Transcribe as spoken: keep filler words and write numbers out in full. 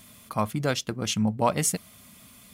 کافی داشته باشیم و باعث